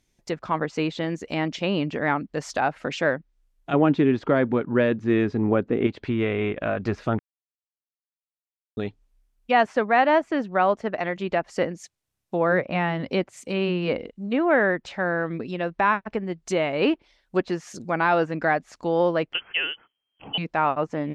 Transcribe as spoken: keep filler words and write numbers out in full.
conversations and change around this stuff for sure. I want you to describe what REDS is and what the H P A uh, dysfunction is. Yeah, so RED-S is relative energy deficit in sport, and it's a newer term. You know, back in the day, which is when I was in grad school, like two thousand